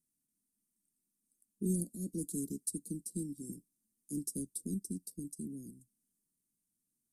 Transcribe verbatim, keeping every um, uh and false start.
We are obligated to continue until twenty twenty-one.